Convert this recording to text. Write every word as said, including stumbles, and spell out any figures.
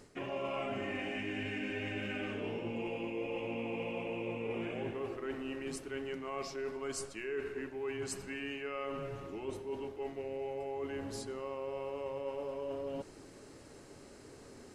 Храними стране нашей властях и воинствия, Господу помолимся.